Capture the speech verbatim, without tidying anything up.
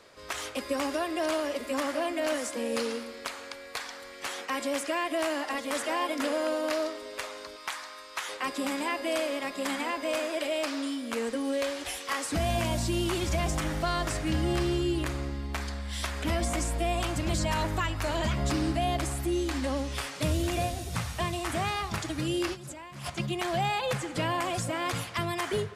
If you're gonna, if you're gonna stay, I just gotta, I just gotta know. I can't have it, I can't have it any other way. I swear she's destined for the screen, closest thing to Michelle Pfeiffer that you've ever seen. Oh, lady, running down to the reeds, taking away to the dark side. I wanna be